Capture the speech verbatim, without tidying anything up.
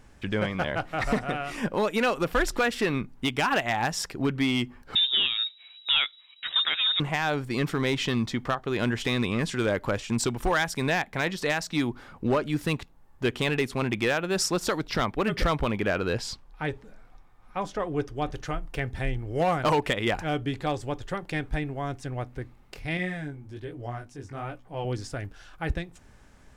you're doing there. Well, you know, the first question you got to ask would be, have the information to properly understand the answer to that question. So before asking that, can I just ask you what you think the candidates wanted to get out of this? Let's start with Trump. What did okay. Trump want to get out of this? I, I'll start with what the Trump campaign wants. Oh, okay, yeah. Uh, because what the Trump campaign wants and what the candidate wants is not always the same. I think